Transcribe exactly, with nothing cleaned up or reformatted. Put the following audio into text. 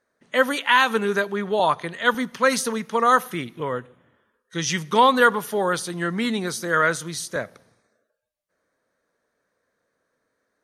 every avenue that we walk and every place that we put our feet, Lord, because you've gone there before us and you're meeting us there as we step.